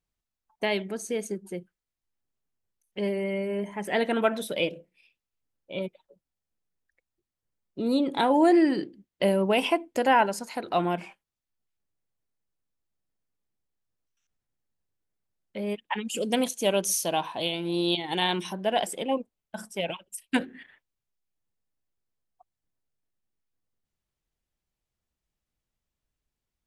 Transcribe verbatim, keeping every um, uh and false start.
طيب بصي يا ستي. أه هسألك انا برضو سؤال. أه مين اول أه واحد طلع على سطح القمر؟ أه انا مش قدامي اختيارات الصراحة، يعني انا محضرة اسئلة واختيارات.